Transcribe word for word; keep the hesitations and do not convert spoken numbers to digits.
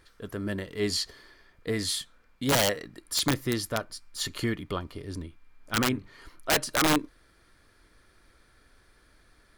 at the minute is is yeah, Smith is that security blanket, isn't he? I mean, I, I mean,